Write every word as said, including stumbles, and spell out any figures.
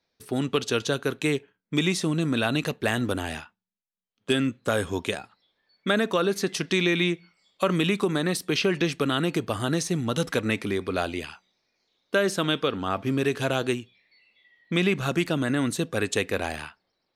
Phone पर चर्चा करके मिली से उन्हें मिलाने का प्लान बनाया। दिन तय हो गया। मैंने कॉलेज से छुट्टी ले ली और मिली को मैंने स्पेशल डिश बनाने के बहाने से मदद करने के लिए बुला लिया। तय समय पर मां भी मेरे घर आ गई। मिली भाभी का मैंने उनसे परिचय कराया।